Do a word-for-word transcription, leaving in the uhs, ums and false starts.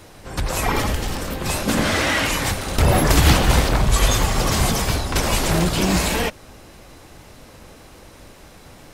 Blue team's turret